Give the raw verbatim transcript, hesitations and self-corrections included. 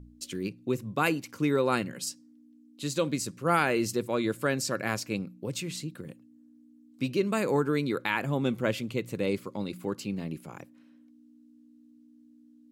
with Byte clear aligners. Just don't be surprised if all your friends start asking, what's your secret? Begin by ordering your at-home impression kit today for only fourteen ninety-five dollars.